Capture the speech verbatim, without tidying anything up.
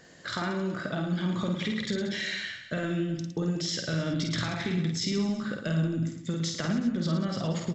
krank, ähm, haben Konflikte. Ähm, und äh, die tragfähige Beziehung ähm, wird dann besonders aufgehoben,